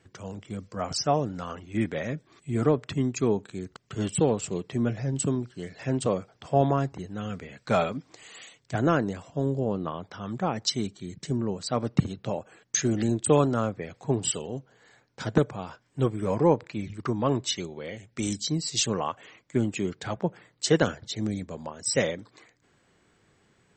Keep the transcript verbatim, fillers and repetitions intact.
동기 브라셀 난 유베 유럽 팀족이 대조소 팀을 한좀기 한조 토마디 나베가 자나니 홍고나 담자치기 팀로 사버티도 주링조나베 공소 다드파 노비유럽기 유루망치웨 베이징 시쇼라 근주 잡고 재단 재미이버만세